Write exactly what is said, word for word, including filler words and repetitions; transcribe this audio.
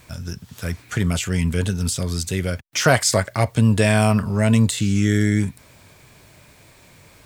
uh, that they pretty much reinvented themselves as Devo. Tracks like Up and Down, Running to You,